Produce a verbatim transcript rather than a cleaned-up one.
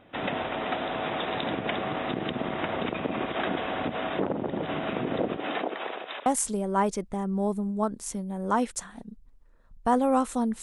Successfully alighted there more than once in a lifetime, Bellerophon